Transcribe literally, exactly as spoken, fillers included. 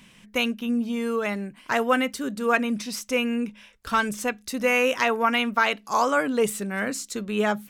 thanking you. And I wanted to do an interesting concept today. I want to invite all our listeners to be a